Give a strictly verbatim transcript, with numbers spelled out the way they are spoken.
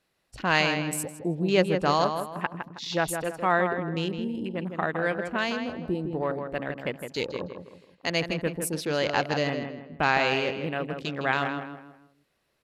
times we as adults have just as hard, maybe even harder of a time being bored than our kids do. And I think that this is really evident by, you know, looking around